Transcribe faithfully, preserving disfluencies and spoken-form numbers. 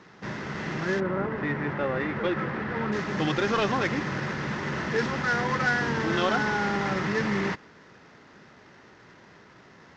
Ahí, ¿verdad? Sí, sí, estaba ahí. ¿Cuál? Como tres horas, ¿no? ¿De aquí? Es una hora... ¿Una hora? diez minutos.